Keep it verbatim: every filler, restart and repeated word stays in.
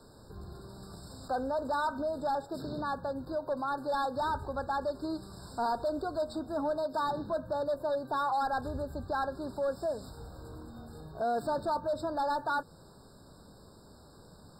कंगरगांव में जैश के तीन आतंकियों को मार गिराया गया। आपको बता दें कि आतंकियों के छिपे होने का इनपुट पहले से ही था और अभी भी सिक्योरिटी फोर्सेस सर्च ऑपरेशन लगातार